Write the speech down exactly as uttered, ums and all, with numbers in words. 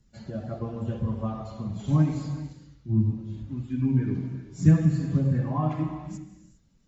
que acabamos de aprovar as comissões, o, o de número cento e cinquenta e nove